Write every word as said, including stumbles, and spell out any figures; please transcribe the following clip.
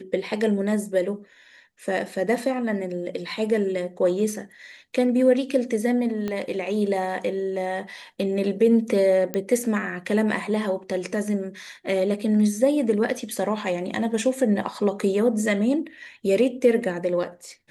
بالحاجة المناسبة له. ف- فده فعلا ال- الحاجة الكويسة. كان بيوريك التزام ال- العيلة، ال- إن البنت بتسمع كلام أهلها وبتلتزم. آه، لكن مش زي دلوقتي بصراحة. يعني أنا بشوف إن أخلاقيات زمان يا ريت ترجع دلوقتي.